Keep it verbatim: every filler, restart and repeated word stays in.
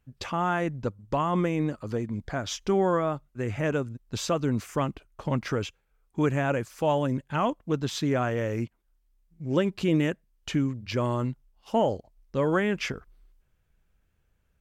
tied the bombing of Aden Pastora, the head of the Southern Front Contras, who had had a falling out with the C I A, linking it to John Hull, the rancher.